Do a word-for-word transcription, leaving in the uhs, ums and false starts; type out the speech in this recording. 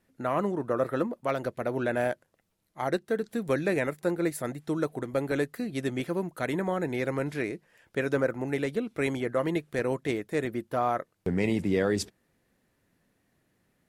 நானூறு டாலர்களும் வழங்கப்படவுள்ளன. அடுத்தடுத்து வெள்ள அனர்த்தங்களை சந்தித்துள்ள குடும்பங்களுக்கு இது மிகவும் கடினமான நேரம் என்று பிரதமர் முன்னிலையில் பிரேமியர் டொமினிக் பெரோட்டே தெரிவித்தார்.